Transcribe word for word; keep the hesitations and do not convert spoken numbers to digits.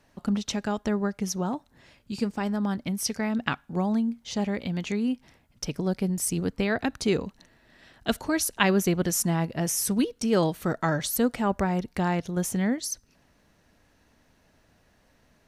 Welcome to check out their work as well. You can find them on Instagram at Rolling Shutter Imagery. Take a look and see what they are up to. Of course, I was able to snag a sweet deal for our SoCal Bride Guide listeners.